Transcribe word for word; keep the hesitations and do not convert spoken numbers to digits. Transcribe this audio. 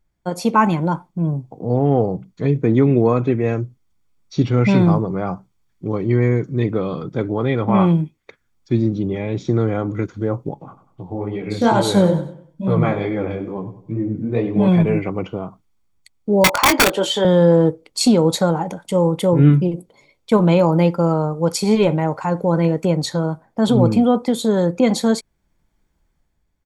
呃，七八年了。嗯哦，哎，在英国这边汽车市场嗯怎么样？我因为那个在国内的话，嗯，最近几年新能源不是特别火嘛，然后也是是啊，新能源是。车卖的嗯越来越多。你你在英国开的是嗯。什么车啊？我开的就是汽油车来的，就就嗯也就没有那个，我其实也没有开过那个电车，但是我听嗯说就是电车